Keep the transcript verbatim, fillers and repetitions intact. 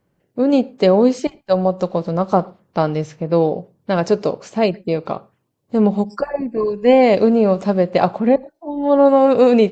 ウニって美味しいって思ったことなかったんですけど、なんかちょっと臭いっていうか。でも北海道でウニを食べて、あ、これが本物のウニ